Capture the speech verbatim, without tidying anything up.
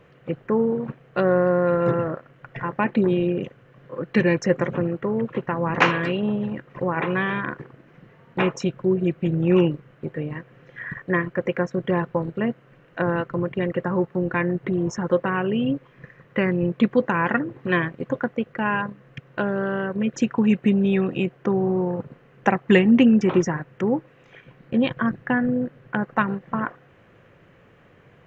itu eh, apa di derajat tertentu kita warnai warna Nejiku Hibinu gitu ya. Nah, ketika sudah komplit, eh, kemudian kita hubungkan di satu tali dan diputar. Nah, itu ketika eh, Nejiku Hibinu itu terblending jadi satu, ini akan uh, tampak